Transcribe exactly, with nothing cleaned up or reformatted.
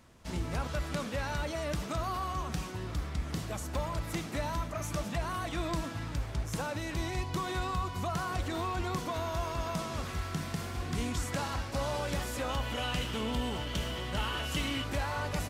Меня вдохновляет вновь, Господь, Тебя прославляю за великую Твою любовь. Лишь с Тобой я все пройду, на Тебя, Господь,